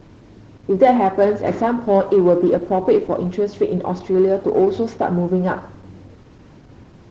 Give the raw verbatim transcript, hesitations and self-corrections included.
If that happens, at some point it will be appropriate for interest rates in Australia to also start moving up.